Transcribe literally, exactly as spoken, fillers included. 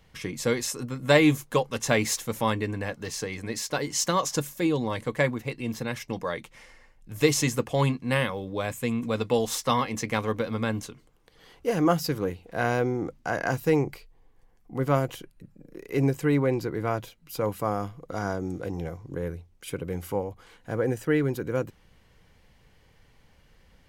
So it's they've got the taste for finding the net this season. It's, it starts to feel like, okay, we've hit the international break. This is the point now where thing where the ball's starting to gather a bit of momentum. Yeah, massively. Um, I, I think we've had, in the three wins that we've had so far, um, and, you know, really should have been four, uh, but in the three wins that they've had,